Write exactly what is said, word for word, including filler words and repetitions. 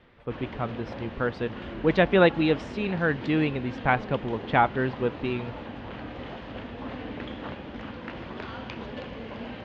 would become this new person, which I feel like we have seen her doing in these past couple of chapters with being